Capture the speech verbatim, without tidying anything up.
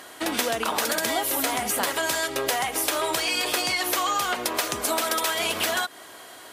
dua ribu dua puluh empat.